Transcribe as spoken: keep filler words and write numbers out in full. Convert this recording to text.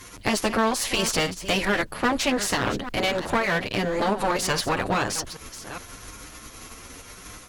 As the girls feasted, they heard a crunching sound and inquired in low voices what it was.